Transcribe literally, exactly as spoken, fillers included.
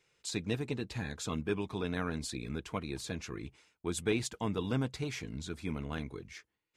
Significant attacks on biblical inerrancy in the twentieth century was based on the limitations of human language.